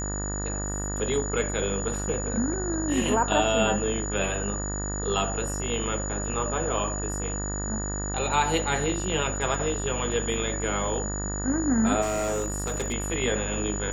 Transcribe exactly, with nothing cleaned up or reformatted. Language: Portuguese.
É frio pra caramba. Hum, lá pra ah, cima. no inverno. Lá pra cima, perto de Nova York, assim. A, a, re- a região, aquela região ali é bem legal. Uhum. Ah, só que é bem fria, né? No inverno.